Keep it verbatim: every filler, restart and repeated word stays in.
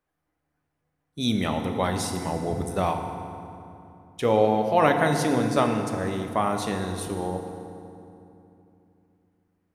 疫苗的关系吗？我不知道。就后来看新闻上才发现说，